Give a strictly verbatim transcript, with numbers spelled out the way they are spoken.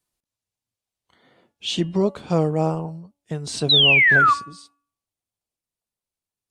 She broke her arm in several places.